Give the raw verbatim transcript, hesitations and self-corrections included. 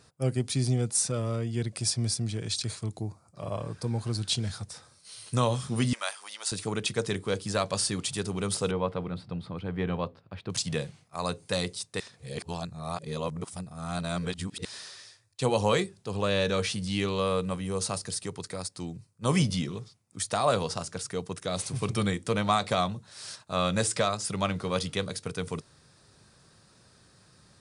velký příznivec uh, Jirky si myslím, že ještě chvilku uh, to mohl rozhodčí nechat. No, uvidíme. Uvidíme se, teďka bude čekat Jirku, jaký zápasy, určitě to budeme sledovat a budeme se tomu samozřejmě věnovat, až to přijde. Ale teď, teď je Čau, ahoj, tohle je další díl nového sázkařského podcastu. Nový díl, už stálého sázkařského podcastu Fortuny, to nemá kam. Dneska s Romanem Kovaříkem, expertem Fortuny.